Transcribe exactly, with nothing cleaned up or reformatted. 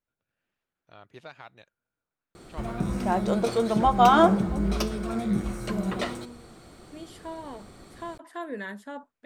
อ่าพิซซ่าฮัทเนี่ยชอบอันไหน자 쫀득쫀득 먹어. ไม่ชอบชอบชอบอยู่นะชอบ